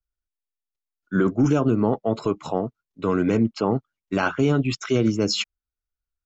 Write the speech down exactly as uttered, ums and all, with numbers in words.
Le gouvernement entreprend, dans le même temps, la réindustrialisation.